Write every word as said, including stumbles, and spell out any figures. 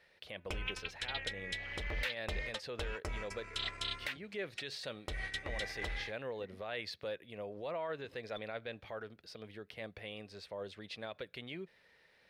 can't believe this is happening. And and so there, you know, but can you give just some, I don't want to say general advice, but, you know, what are the things, I mean, I've been part of some of your campaigns as far as reaching out, but can you